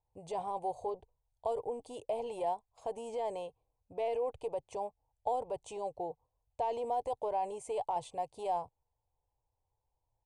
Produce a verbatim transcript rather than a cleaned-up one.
جہاں وہ خود اور ان کی اہلیہ خدیجہ نے بیروٹ کے بچوں اور بچیوں کو تعلیمات قرآنی سے آشنا کیا۔